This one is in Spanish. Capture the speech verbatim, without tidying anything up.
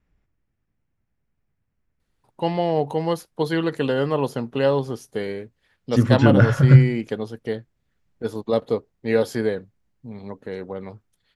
¿Cómo, cómo es posible que le den a los empleados este las Sin cámaras funcionar. así y que no sé qué de sus laptops? Y yo así de, "Mm, ok, bueno.